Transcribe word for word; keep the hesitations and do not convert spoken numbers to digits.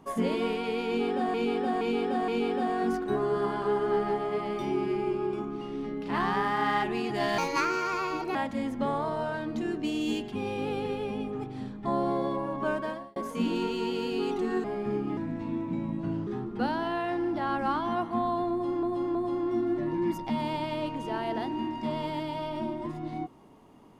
Sailors cry, carry the lad that is born to be king over the sea to burned are our homes, exile and death.